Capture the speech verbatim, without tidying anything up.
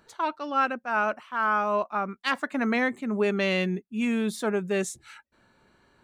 talk a lot about how um, African American women use sort of this